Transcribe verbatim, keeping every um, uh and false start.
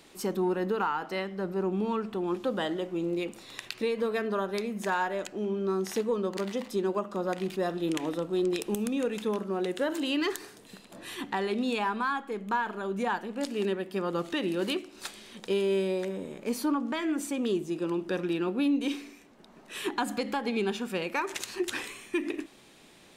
iniziature dorate davvero molto molto belle, quindi credo che andrò a realizzare un secondo progettino, qualcosa di perlinoso, quindi un mio ritorno alle perline, alle mie amate barra odiate perline, perché vado a periodi e, e sono ben sei mesi che non perlino, quindi aspettatevi una ciofeca.